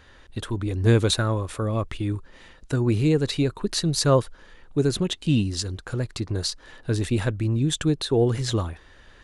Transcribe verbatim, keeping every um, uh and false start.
It will be a nervous hour for our Pew, though we hear that he acquits himself with as much ease and collectedness as if he had been used to it all his life.